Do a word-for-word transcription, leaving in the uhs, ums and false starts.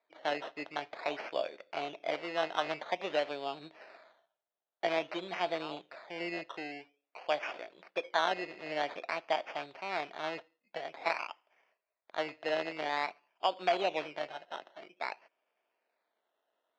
posted my caseload, and everyone, I was on top of everyone, and I didn't have any clinical questions, but I didn't realize that at that same time, I was burnt out. I was burning out. Oh, maybe I wasn't burnt out at that time, but